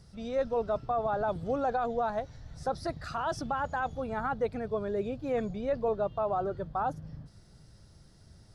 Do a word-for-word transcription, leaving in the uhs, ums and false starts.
ये गोलगप्पा वाला वो लगा हुआ है। सबसे खास बात आपको यहाँ देखने को मिलेगी कि एम बी ए गोलगप्पा वालों के पास